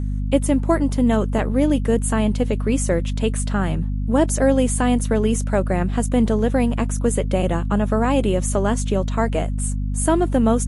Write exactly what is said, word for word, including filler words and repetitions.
It's important to note that really good scientific research takes time. Webb's early science release program has been delivering exquisite data on a variety of celestial targets. Some of the most